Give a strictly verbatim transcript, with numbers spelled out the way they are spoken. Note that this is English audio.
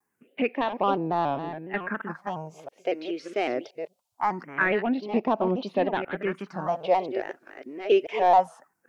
pick up on um, a couple of things that you said. And I wanted to pick up on what you said about the digital agenda, because